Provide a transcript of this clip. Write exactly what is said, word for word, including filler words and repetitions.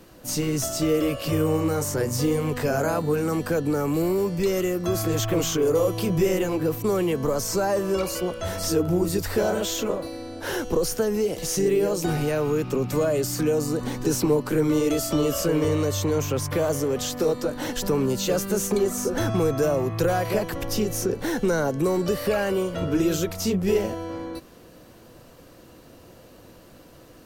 Те истерики у нас один корабль, нам к одному берегу. Слишком широкий Берингов, но не бросай весла, все будет хорошо. Просто верь, серьезно, я вытру твои слезы. Ты с мокрыми ресницами начнешь рассказывать что-то, что мне часто снится. Мы до утра, как птицы, на одном дыхании, ближе к тебе.